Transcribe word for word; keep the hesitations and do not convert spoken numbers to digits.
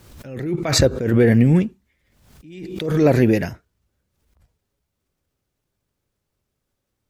El riu passa per Beranui i Tor-la-ribera.